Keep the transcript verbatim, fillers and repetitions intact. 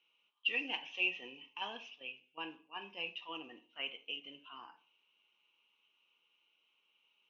During that season, Ellerslie won one-day tournament played at Eden Park.